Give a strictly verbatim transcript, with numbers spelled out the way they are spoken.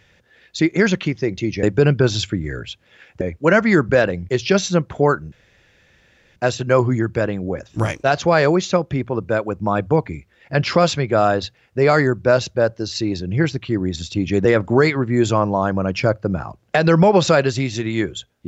See, here's a key thing, T J. They've been in business for years. They, whenever you're betting, it's just as important as to know who you're betting with. Right. That's why I always tell people to bet with MyBookie. And trust me, guys, they are your best bet this season. Here's the key reasons, T J. They have great reviews online when I check them out. And their mobile site is easy to use.